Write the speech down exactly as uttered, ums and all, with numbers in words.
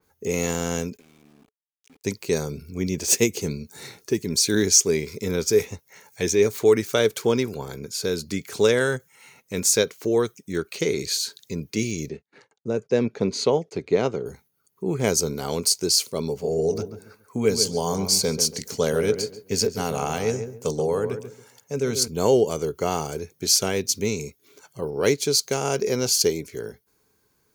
and I think um, we need to take him take him seriously. In Isaiah, Isaiah forty-five twenty-one, it says, "Declare and set forth your case. Indeed, let them consult together. Who has announced this from of old? Who has long since declared it? Is it not I, the Lord? And there is no other God besides me, a righteous God and a Savior."